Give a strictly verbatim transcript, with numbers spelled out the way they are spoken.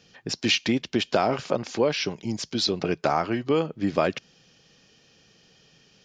Es besteht Bedarf an Forschung, insbesondere darüber, wie Wald